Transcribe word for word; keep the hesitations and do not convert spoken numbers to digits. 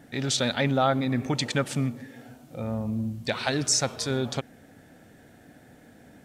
Edelsteineinlagen in den Poti-Knöpfen. Ähm, der Hals hat äh,